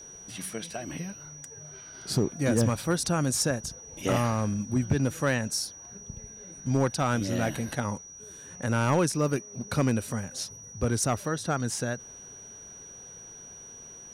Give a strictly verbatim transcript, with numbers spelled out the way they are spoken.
Is your first time here? So yeah, yeah, it's my first time in Sète. Yeah. Um, we've been to France more times yeah. than I can count, and I always love it coming to France. But it's our first time in Sète.